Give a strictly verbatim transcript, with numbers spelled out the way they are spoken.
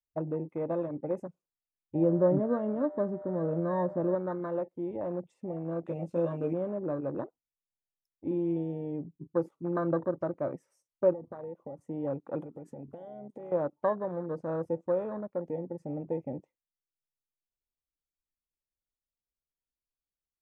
al del que era la empresa. Y el dueño, dueño fue así como de, no, o sea, algo anda mal aquí, hay muchísimo dinero que no sé de dónde viene, bla, bla, bla. Y pues mandó cortar cabezas, pero parejo, así, al, al representante, a todo el mundo, o sea, se fue una cantidad impresionante de gente.